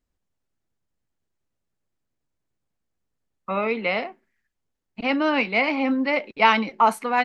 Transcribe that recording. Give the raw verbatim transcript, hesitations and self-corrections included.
Öyle. Hem öyle hem de yani Aslı